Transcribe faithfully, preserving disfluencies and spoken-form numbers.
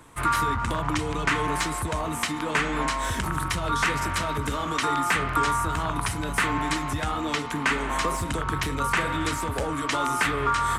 Geträgt, Bubble oder Blow, das wirst du alles wiederholen. Gute Tage, schlechte Tage, Drama, Daily Soap. Du hast eine Halluzination wie ein Indianer, Open Go. Was für Doppelkind, das Battle ist auf Audio-Basis, yo.